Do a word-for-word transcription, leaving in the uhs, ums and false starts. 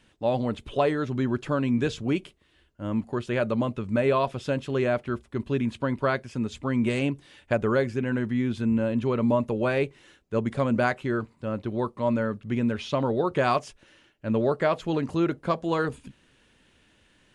Longhorns players will be returning this week. Um, of course, they had the month of May off, essentially, after completing spring practice and the spring game. Had their exit interviews and uh, enjoyed a month away. They'll be coming back here uh, to work on their, to begin their summer workouts. And the workouts will include a couple of